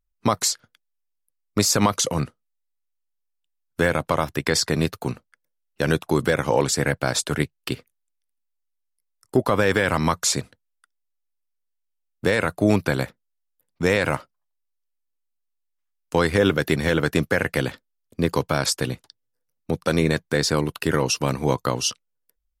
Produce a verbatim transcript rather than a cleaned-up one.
Max! Missä Max on? Veera parahti kesken itkun, ja nyt kuin verho olisi repäisty rikki. Kuka vei Veeran Maxin? Veera, kuuntele. Veera! Voi helvetin, helvetin perkele, Niko päästeli, mutta niin ettei se ollut kirous vaan huokaus.